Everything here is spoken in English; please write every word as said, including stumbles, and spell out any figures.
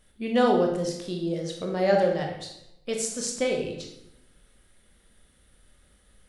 You know what this key is from my other letters. It's the stage.